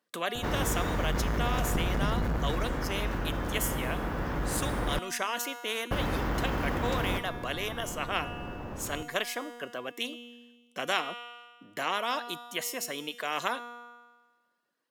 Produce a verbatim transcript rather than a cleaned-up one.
त्वरितसंरचिता सेना औरङ्गजेब इत्यस्य सुअनुशासितेन युद्धकठोरेण बलेन सह संघर्षं कृतवती। तदा दारा इत्यस्य सैनिकाः